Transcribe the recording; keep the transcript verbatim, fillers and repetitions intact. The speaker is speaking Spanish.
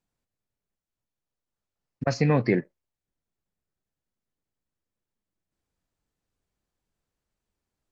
Más inútil.